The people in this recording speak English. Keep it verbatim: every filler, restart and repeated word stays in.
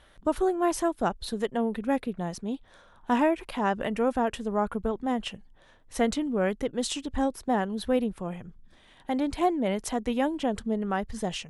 Muffling myself up so that no one could recognize me, I hired a cab and drove out to the Rockerbilt mansion, sent in word that Mister de Pelt's man was waiting for him, and in ten minutes had the young gentleman in my possession.